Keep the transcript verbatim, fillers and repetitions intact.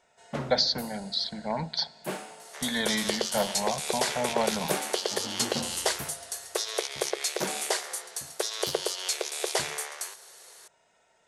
La semaine suivante, il est réélu à voix contre un wallon.